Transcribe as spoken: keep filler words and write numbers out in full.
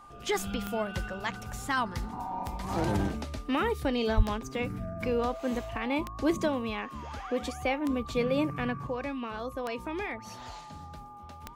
just before the galactic salmon. My funny little monster grew up on the planet Wisdomia, which is seven bajillion and a quarter miles away from Earth.